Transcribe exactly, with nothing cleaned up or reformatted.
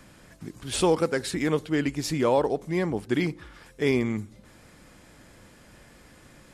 sorg dat ek so een of twee liedjies 'n jaar opneem, of drie, en